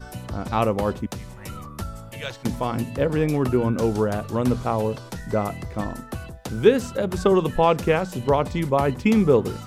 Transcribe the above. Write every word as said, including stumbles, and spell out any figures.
uh, out of R T P Radio. You guys can find everything we're doing over at run the power dot com. This episode of the podcast is brought to you by Team Builder.